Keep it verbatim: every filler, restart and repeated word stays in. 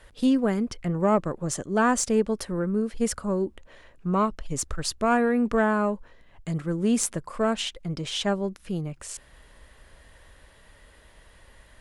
He went, and Robert was at last able to remove his coat, mop his perspiring brow, and release the crushed and dishevelled phoenix.